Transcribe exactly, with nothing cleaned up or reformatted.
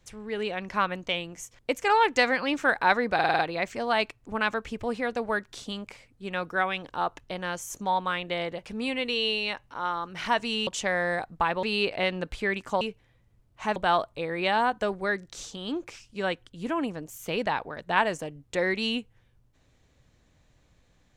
It's really uncommon things. It's going to look differently for everybody. I feel like whenever people hear the word kink, you know, growing up in a small-minded community, um, heavy culture, Bible and the purity culture, heavy belt area, the word kink, you like, you don't even say that word. That is a dirty